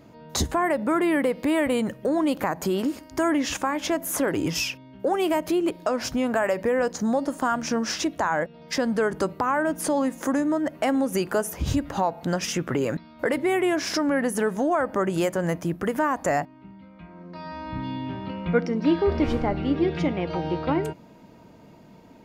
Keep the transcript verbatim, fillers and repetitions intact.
Çfarë bëri reperin Unikatil të rishfaqet sërish? Unikatil është një nga reperët më të famshëm shqiptar që ndër të parët solli frymën e muzikës hip-hop në Shqipëri. Reperi është shumë i rezervuar për jetën e tij private. Për të ndjekur të gjitha videot që ne publikojmë,